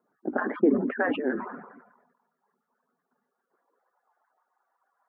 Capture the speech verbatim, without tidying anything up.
about hidden treasure.